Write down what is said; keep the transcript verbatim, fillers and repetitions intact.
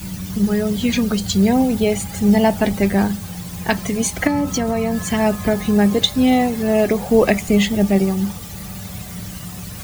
Moją dzisiejszą gościnią jest Nela Partega, aktywistka działająca proklimatycznie w ruchu Extinction Rebellion.